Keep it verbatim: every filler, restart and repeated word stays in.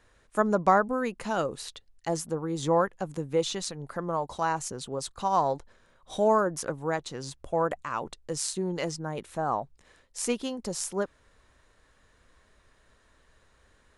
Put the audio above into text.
From the Barbary Coast, as the resort of the vicious and criminal classes was called, hordes of wretches poured out as soon as night fell, seeking to slip